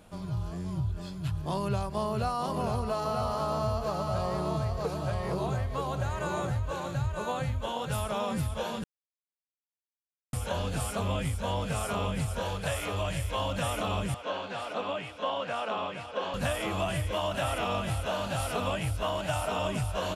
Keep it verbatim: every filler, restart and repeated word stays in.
مولا مولا مولا وای مادرم وای مادرم وای مادرم ای وای مادرم وای مادرم ای وای مادرم وای مادرم